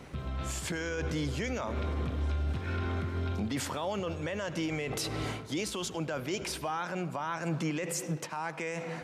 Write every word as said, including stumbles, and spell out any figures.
Für die Jünger, die Frauen und Männer, die mit Jesus unterwegs waren, waren die letzten Tage